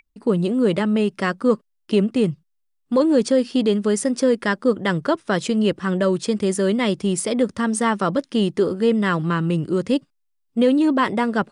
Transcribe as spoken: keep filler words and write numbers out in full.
của những người đam mê cá cược, kiếm tiền. Mỗi người chơi khi đến với sân chơi cá cược đẳng cấp và chuyên nghiệp hàng đầu trên thế giới này thì sẽ được tham gia vào bất kỳ tựa game nào mà mình ưa thích. Nếu như bạn đang gặp